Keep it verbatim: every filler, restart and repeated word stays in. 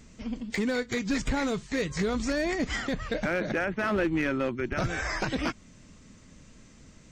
You know, it just kind of fits. You know what I'm saying? that, that sounds like me a little bit, don't it?